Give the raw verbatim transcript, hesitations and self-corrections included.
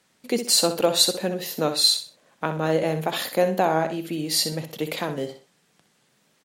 guto dros y penwythnos, a mae e'n fachgen da i fi sy'n medru canu.